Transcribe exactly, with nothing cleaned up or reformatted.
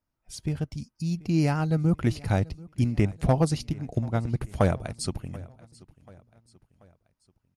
Es wäre die ideale Möglichkeit, ihnen den vorsichtigen Umgang mit Feuer beizubringen.